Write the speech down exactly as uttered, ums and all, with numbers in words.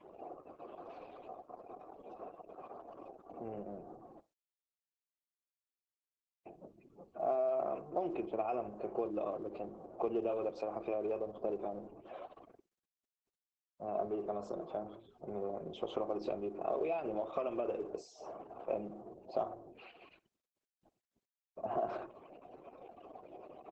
مم. آه ممكن في العالم ككل، اه لكن كل دولة بصراحة فيها رياضة مختلفة يعني. آه أمريكا مثلا، فاهم؟ يعني مش مشهورة خالص في أمريكا، أو يعني مؤخرا بدأت بس. فاهم؟ صح.